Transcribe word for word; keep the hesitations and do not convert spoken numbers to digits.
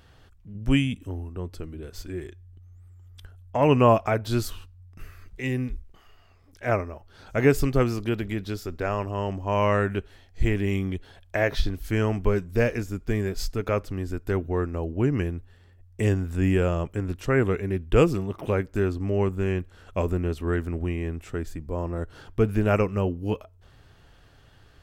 we, oh, don't tell me that's it. All in all, I just, in, I don't know. I guess sometimes it's good to get just a down home, hard hitting action film, but that is the thing that stuck out to me, is that there were no women in the um, in the trailer, and it doesn't look like there's more than, oh, then there's Raven Wynn, Tracy Bonner, but then I don't know what,